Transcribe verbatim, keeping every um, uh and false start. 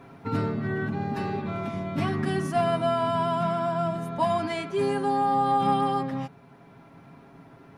Я казала в понеділок.